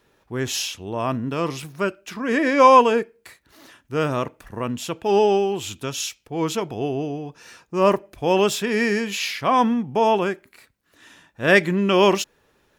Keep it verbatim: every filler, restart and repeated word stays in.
With slander's vitriolic, their principles disposable, their policies shambolic, ignores